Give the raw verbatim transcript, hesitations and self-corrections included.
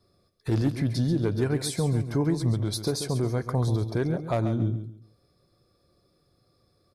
Elle étudie la direction du tourisme de station de vacances d'hôtel à l'.